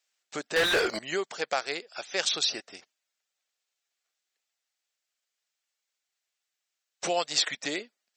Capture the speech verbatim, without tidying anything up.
peut-elle mieux préparer à faire société? Pour en discuter,